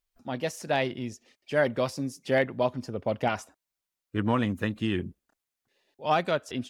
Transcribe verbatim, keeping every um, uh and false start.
My guest today is Jared Gossens. Jared, welcome to the podcast. Good morning. Thank you. Well, I got introduced